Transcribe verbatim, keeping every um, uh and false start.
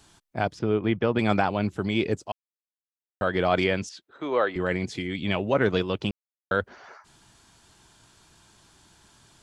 Absolutely. Building on that one, for me, it's target audience. Who are you writing to? You know, what are they looking for?